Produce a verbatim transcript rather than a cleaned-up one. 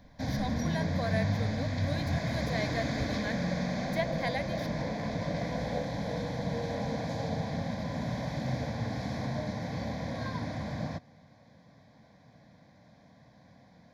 সংকুলান করার জন্য প্রয়োজনীয় জায়গার পরিমাণ, যা খেলাটি